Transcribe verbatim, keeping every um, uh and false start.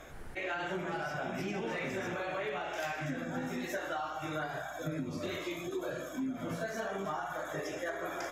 वही बात कर रहा है, उसके चिंटू है, उसका सर हम बात करते हैं।